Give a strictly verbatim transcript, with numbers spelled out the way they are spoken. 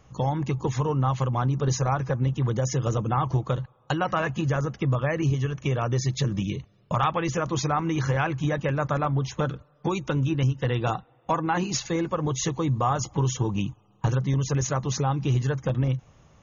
कौम के कुफ्र और नाफरमानी पर इसरार करने की वजह से गजबनाक होकर अल्लाह ताला की इजाजत के बगैर ही हिजरत के इरादे से चल दिए। और आप अलैहिस्सलाम ने यह ख्याल किया कि अल्लाह ताला मुझ पर कोई तंगी नहीं करेगा और ना ही इस फेल पर मुझसे कोई बाज पुरुष होगी। हजरत यूनुस अलैहिस्सलाम के हिजरत करने